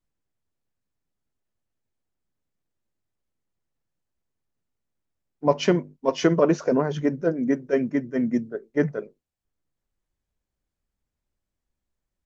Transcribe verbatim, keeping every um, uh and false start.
ماتشين ماتشين باريس كان وحش جدا جدا جدا جدا جدا.